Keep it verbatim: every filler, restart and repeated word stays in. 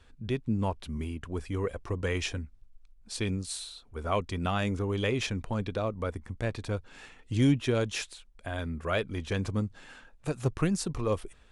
did not meet with your approbation, since, without denying the relation pointed out by the competitor, you judged, and rightly, gentlemen, that the principle of